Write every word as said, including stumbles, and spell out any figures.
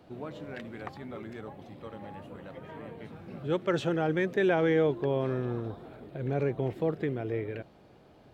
¿Uruguayo la liberación del líder opositor en Venezuela, presidente? Yo personalmente la veo con... me reconforta y me alegra.